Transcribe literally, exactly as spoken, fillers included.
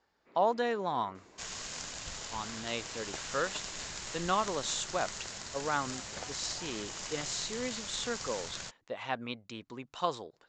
All day long, on May thirty-first, the Nautilus swept around the sea in a series of circles that had me deeply puzzled.